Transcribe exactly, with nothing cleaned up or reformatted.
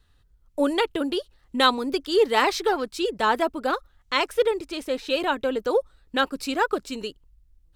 ఉన్నట్టుండి నా ముందుకి ర్యాష్గా వచ్చి దాదాపుగా యాక్సిడెంట్ చేసే షేర్ ఆటోలతో నాకు చిరాకొచ్చింది.